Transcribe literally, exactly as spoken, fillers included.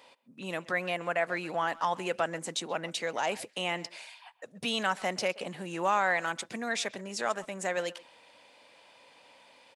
you know, bring in whatever you want, all the abundance that you want into your life, and being authentic in who you are and entrepreneurship. And these are all the things I really